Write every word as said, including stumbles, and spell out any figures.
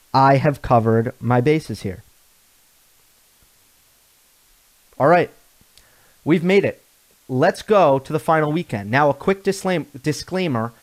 I have covered my bases here. All right, we've made it. Let's go to the final weekend. Now, a quick disclaim- disclaimer.